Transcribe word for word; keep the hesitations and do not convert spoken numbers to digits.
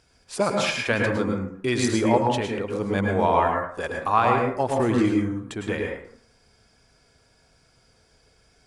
Such, gentlemen, is the object of the memoir that I offer you today.